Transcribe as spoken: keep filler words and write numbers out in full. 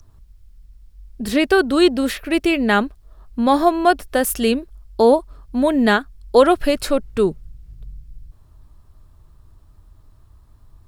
ধৃত দুই দুষ্কৃতীর নাম মহম্মদ তসলিম ও মুন্না ওরফে ছোট্টু